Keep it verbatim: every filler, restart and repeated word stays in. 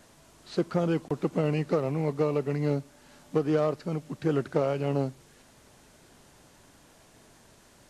सिखां दे कुट पैणी, घरां नूं अग्गां लगणीਆਂ, विद्यार्थियों नूं पुट्ठे लटकाया जाना।